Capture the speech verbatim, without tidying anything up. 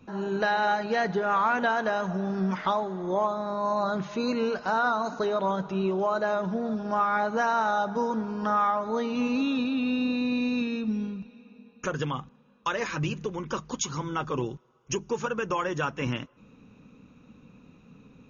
لا يجعل لهم حظا في الآخرة ولهم عذاب عظيم। तर्जमा, अरे हबीब तुम उनका कुछ गम ना करो जो कुफर में दौड़े जाते हैं